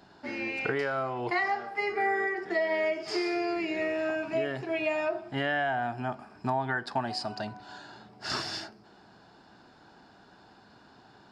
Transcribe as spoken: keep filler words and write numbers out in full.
Rio. Happy birthday to you, Victorio. Yeah, yeah, no, no longer twenty something.